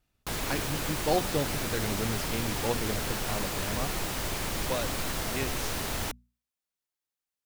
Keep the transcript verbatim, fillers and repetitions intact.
I, we both don't think that they're going to win this game. We both are going to pick Alabama. But it's